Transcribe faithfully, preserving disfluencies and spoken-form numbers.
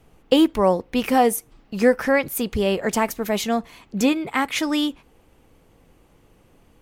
April because your current C P A or tax professional didn't actually